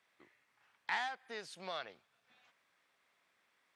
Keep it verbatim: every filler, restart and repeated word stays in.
at this money.